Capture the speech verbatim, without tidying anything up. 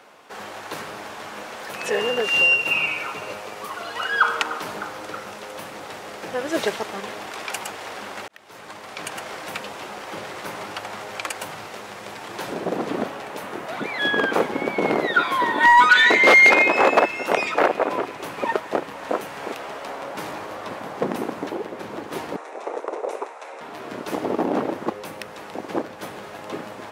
真的betul. Kenapa secepat banget?